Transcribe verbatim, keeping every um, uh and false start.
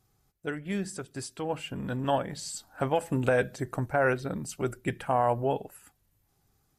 Their use of distortion and noise have often led to comparisons with Guitar Wolf.